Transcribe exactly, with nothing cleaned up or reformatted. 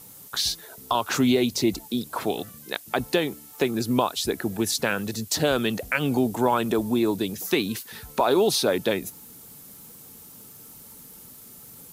are created equal. Now, I don't think there's much that could withstand a determined angle grinder wielding thief, but I also don't